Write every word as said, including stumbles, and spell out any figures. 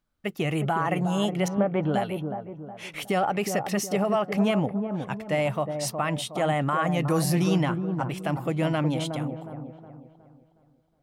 rybární, kde jsme bydleli. Chtěl, abych se přestěhoval k němu a k té jeho spanštělé máně do Zlína, abych tam chodil na měšťanku.